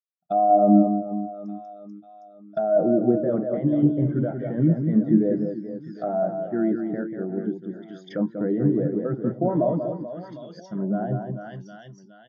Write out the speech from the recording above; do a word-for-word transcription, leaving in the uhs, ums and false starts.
um, uh, without any introductions into this uh, curious character, we'll just, just, just jump straight into it. First and foremost, some design.